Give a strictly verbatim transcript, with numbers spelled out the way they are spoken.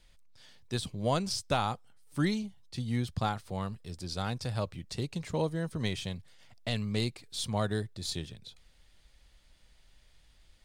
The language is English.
This one-stop, free-to-use platform is designed to help you take control of your information and make smarter decisions.